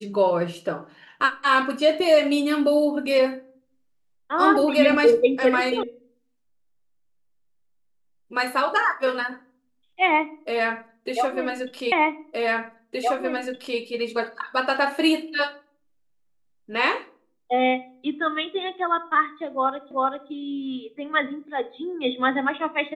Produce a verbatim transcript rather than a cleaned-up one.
Gostam. Ah, podia ter mini hambúrguer. Ah, Hambúrguer é mais, é é mais, interessante. mais saudável, né? É, É, deixa eu ver mais o realmente, que. É, deixa eu ver mais o realmente. que que eles gostam. Batata frita, né? É, e também tem aquela parte agora que, agora que tem umas entradinhas, mas é mais uma festa